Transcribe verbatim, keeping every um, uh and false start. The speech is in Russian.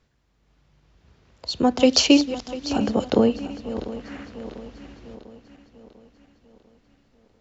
смотреть фильм под водой